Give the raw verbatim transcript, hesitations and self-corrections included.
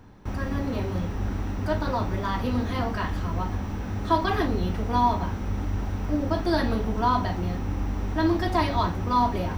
ก็นั่นไงมึงก็ตลอดเวลาที่มึงให้โอกาสเขาอะเขาก็ทำอย่างนี้ทุกรอบอะกูก็เตือนมึงทุกรอบแบบเนี้ยแล้วมึงก็ใจอ่อนทุกรอบเลยอะ